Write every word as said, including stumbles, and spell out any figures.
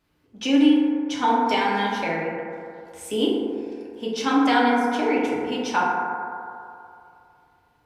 Judy chomped down that cherry. See? He chomped down his cherry tree. He chopped